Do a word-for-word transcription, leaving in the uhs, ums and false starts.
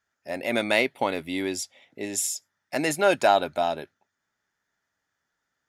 an M M A point of view is is, and there's no doubt about it.